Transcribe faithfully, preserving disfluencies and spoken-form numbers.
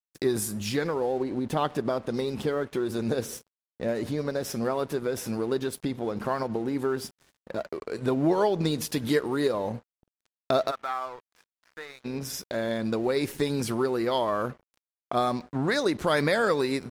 is general. We, we talked about the main characters in this, uh, humanists and relativists and religious people and carnal believers. Uh, the world needs to get real uh, about things and the way things really are. Um, really, primarily,